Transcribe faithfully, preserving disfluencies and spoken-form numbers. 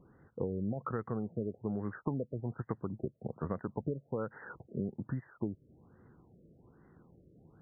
makroekonomicznego, który mówił sztum na poziom czysto polityczny. To znaczy, po pierwsze, PiS